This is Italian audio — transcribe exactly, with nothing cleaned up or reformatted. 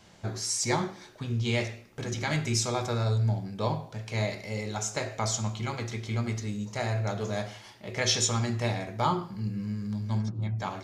Russia, quindi è praticamente isolata dal mondo, perché eh, la steppa sono chilometri e chilometri di terra dove eh, cresce solamente erba, mm, non nient'altro.